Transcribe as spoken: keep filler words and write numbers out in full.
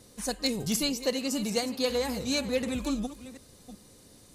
सकते हो, जिसे इस तरीके से डिजाइन किया गया है। ये बेड बिल्कुल